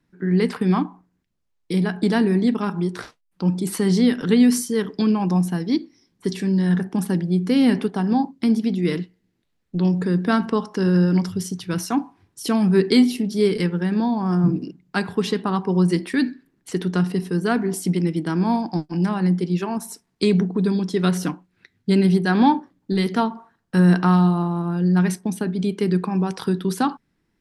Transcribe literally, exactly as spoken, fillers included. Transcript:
L'être humain, il a, il a le libre arbitre. Donc, il s'agit de réussir ou non dans sa vie. C'est une responsabilité totalement individuelle. Donc, euh, peu importe euh, notre situation, si on veut étudier et vraiment euh, accrocher par rapport aux études, c'est tout à fait faisable si bien évidemment on a l'intelligence et beaucoup de motivation. Bien évidemment, l'État euh, a la responsabilité de combattre tout ça